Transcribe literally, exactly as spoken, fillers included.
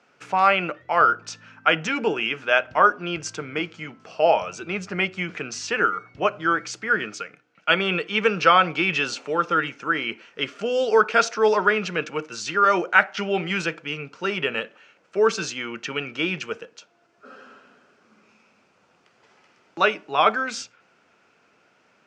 fine art, I do believe that art needs to make you pause. It needs to make you consider what you're experiencing. I mean, even John Gage's four thirty-three, a full orchestral arrangement with zero actual music being played in it, forces you to engage with it. Light lagers?